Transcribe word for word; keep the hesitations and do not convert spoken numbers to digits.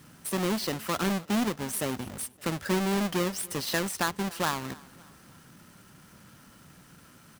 Destination for unbeatable savings, from premium gifts to show-stopping flower.